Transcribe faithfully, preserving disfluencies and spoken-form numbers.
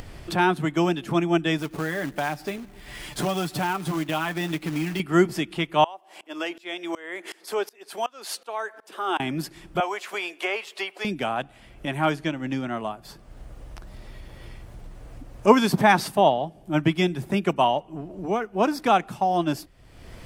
Times we go into twenty-one days of prayer and fasting. It's one of those times where we dive into community groups that kick off in late January. So it's it's one of those start times by which we engage deeply in God and how He's going to renew in our lives. Over this past fall, I'm going to begin to think about what what is God calling us